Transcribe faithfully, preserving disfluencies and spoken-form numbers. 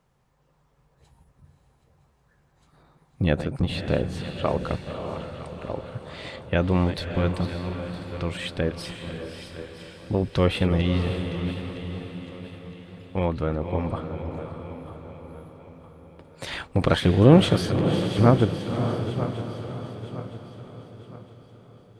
Нет, это не считается. Жалко. Жалко. Я думаю, типа, это тоже считается. Был бы вообще на изи. О, двойная бомба. Мы прошли уровень сейчас. Надо...